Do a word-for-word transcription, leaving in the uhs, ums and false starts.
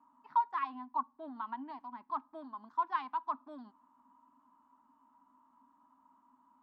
ไม่เข้าใจไงกดปุ่มอะมันเหนื่อยตรงไหนกดปุ่มอะมึงเข้าใจปะกดปุ่ม